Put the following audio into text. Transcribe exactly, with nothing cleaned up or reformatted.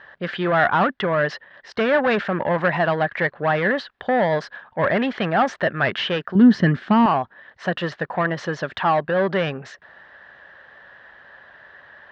If you are outdoors, stay away from overhead electric wires, poles, or anything else that might shake loose and fall, such as the cornices of tall buildings.